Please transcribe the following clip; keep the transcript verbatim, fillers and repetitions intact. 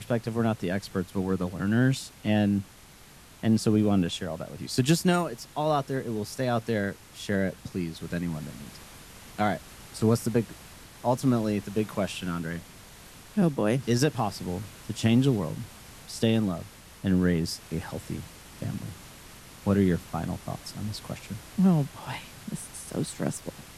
perspective, we're not the experts, but we're the learners. And and so we wanted to share all that with you. So just know it's all out there. It will stay out there. Share it, please, with anyone that needs it. All right. So what's the big, ultimately, the big question, Andre? Oh, boy. Is it possible to change the world, stay in love, and raise a healthy family? What are your final thoughts on this question? Oh, boy. This is so stressful.